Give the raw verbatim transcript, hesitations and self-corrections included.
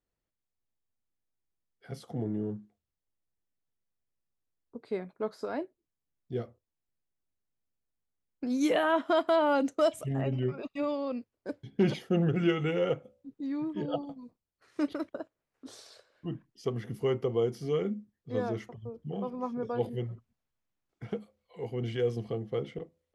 Erstkommunion. Okay, loggst du ein? Ja, Ja, du ich hast bin eine Million. Million. Ich bin Millionär. Ja. Juhu. Gut, es hat mich gefreut, dabei zu sein. Es hat Ja, sehr ich Spaß hoffe, ich hoffe, gemacht. machen wir bald Auch wieder. wenn, auch wenn ich die ersten Fragen falsch habe.